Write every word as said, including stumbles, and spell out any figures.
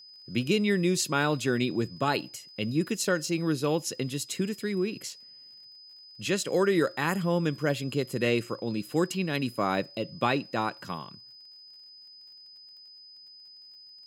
Begin your new smile journey with Byte, and you could start seeing results in just two to three weeks. Just order your at-home impression kit today for only fourteen ninety-five at byte dot com.